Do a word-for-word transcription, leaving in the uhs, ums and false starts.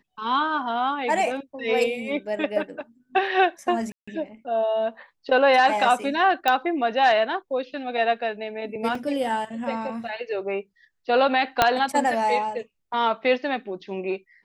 हाँ हाँ अरे एकदम वही सही। बरगद, समझ गई मैं। अ, चलो यार, आया काफी से। ना काफी मजा आया ना क्वेश्चन वगैरह करने में, दिमाग की बिल्कुल यार, हाँ। एक्सरसाइज हो गई। चलो मैं कल ना अच्छा तुमसे लगा फिर से, यार। हाँ फिर से मैं पूछूंगी।